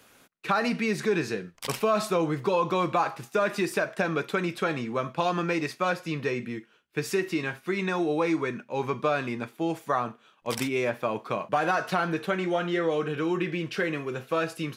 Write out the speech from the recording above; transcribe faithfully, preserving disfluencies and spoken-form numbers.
Can he be as good as him? But first though, we've got to go back to thirtieth September twenty twenty when Palmer made his first team debut for City in a three nil away win over Burnley in the fourth round of the A F L Cup. By that time, the twenty-one year old had already been training with the first team